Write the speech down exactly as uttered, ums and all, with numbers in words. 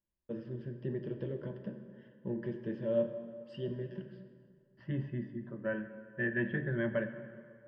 Entonces un centímetro te lo capta, aunque estés a cien metros. Sí, sí, sí, total. De, de hecho, es que se me parece.